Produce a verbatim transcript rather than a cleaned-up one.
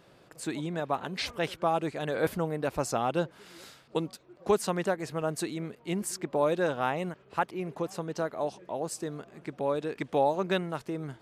zu ihm. Er war ansprechbar durch eine Öffnung in der Fassade. Und kurz vor Mittag ist man dann zu ihm ins Gebäude rein, hat ihn kurz vor Mittag auch aus dem Gebäude geborgen, nachdem